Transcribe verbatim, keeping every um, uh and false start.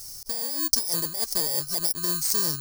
Wellington and the buffalo had not been seen.